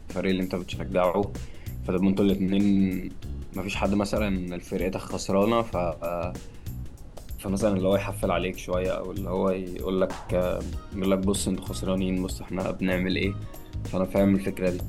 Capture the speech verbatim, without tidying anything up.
الفريق اللي انت بتشجعه، فتبقوا انتوا الاتنين مفيش حد مثلا فرقتك خسرانة ف فمثلا اللي هو يحفل عليك شوية، او اللي هو يقول لك يقول لك بص انتوا خسرانين، بص احنا بنعمل ايه. فانا فاهم الفكرة دي.